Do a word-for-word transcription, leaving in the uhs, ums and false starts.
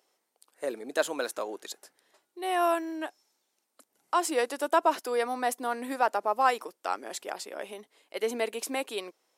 Helmi, mitä sun mielestä on uutiset? Ne on asioita, joita tapahtuu ja mun mielestä ne on hyvä tapa vaikuttaa myöskin asioihin. Et esimerkiksi mekin